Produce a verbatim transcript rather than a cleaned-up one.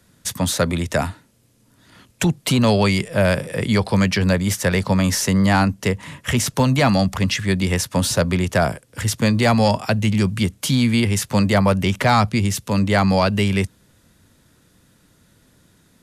responsabilità. Tutti noi, eh, io come giornalista, lei come insegnante, rispondiamo a un principio di responsabilità, rispondiamo a degli obiettivi, rispondiamo a dei capi, rispondiamo a dei lettori.